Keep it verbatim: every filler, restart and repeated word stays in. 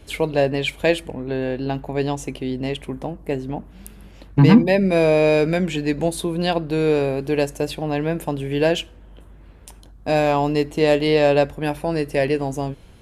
toujours de la neige fraîche. Bon, le- l'inconvénient, c'est qu'il neige tout le temps, quasiment. Mais Mhm. même, euh, même j'ai des bons souvenirs de, de la station en elle-même, enfin du village. Euh, on était allé, euh, la première fois, on était allé dans un